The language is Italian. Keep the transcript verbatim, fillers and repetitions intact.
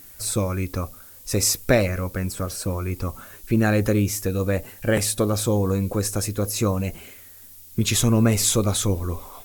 Solito, se spero, penso al solito, finale triste dove resto da solo in questa situazione. Mi ci sono messo da solo.